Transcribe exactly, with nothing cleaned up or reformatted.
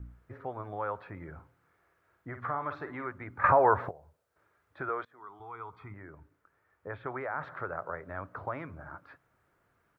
faithful and loyal to you. You promised that you would be powerful to those who are loyal to you. And so we ask for that right now. Claim that.